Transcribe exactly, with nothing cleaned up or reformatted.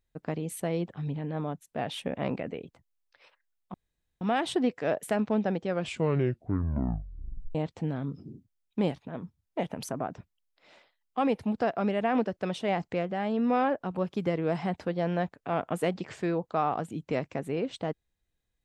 a részeid, amire nem adsz belső engedélyt. A második szempont, amit javasolnék, hogy miért nem? Miért nem? Miért nem szabad? Amit muta- amire rámutattam a saját példáimmal, abból kiderülhet, hogy ennek az egyik fő oka az ítélkezés, tehát